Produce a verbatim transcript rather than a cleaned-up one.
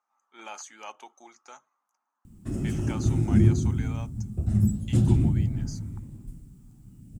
La ciudad oculta, el caso María Soledad y Comodines.